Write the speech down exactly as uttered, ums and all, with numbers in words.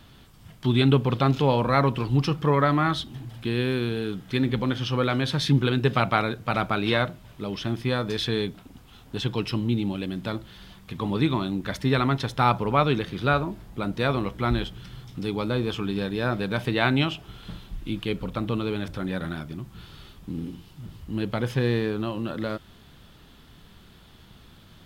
pudiendo, por tanto, ahorrar otros muchos programas que tienen que ponerse sobre la mesa simplemente para, para, para paliar la ausencia de ese, de ese colchón mínimo elemental, que, como digo, en Castilla-La Mancha está aprobado y legislado, planteado en los planes de igualdad y de solidaridad desde hace ya años, y que, por tanto, no deben extrañar a nadie, ¿no? Me parece... ¿no? La,